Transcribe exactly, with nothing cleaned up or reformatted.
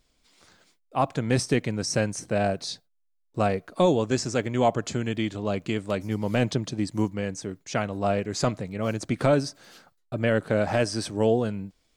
optimistic in the sense that like, oh, well, this is like a new opportunity to like give like new momentum to these movements or shine a light or something, you know, and it's because America has this role in